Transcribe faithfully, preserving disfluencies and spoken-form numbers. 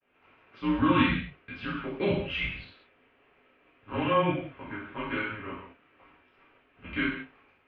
So really, it's your fault. Oh, jeez. Oh no. Okay, okay, here we go. Okay.